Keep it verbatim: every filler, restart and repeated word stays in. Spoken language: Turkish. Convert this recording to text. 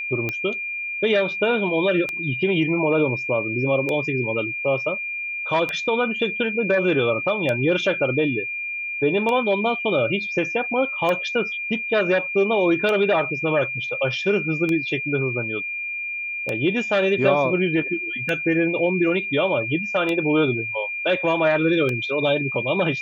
durmuştu. Ve yanlış hatırlamıyorsam onlar iki bin yirmi model olması lazım. Bizim araba on sekiz model tutarsan. Kalkışta olan bir sürekli gaz veriyorlar, tamam mı? Yani yarışacaklar belli. Benim babam da ondan sonra hiç ses yapmadı. Kalkışta dip gaz yaptığında o ilk arabayı da arkasına bırakmıştı. Aşırı hızlı bir şekilde hızlanıyordu. Yani yedi saniyede falan sıfır yüz yapıyordu. İnternet verilerinde on bir on iki diyor ama yedi saniyede buluyordu benim babam. Belki babam ayarlarıyla oynamışlar. O da ayrı bir konu ama işte